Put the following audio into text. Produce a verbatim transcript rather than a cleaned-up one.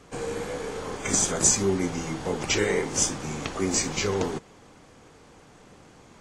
orchestrazioni di Bob James, di Quincy Jones.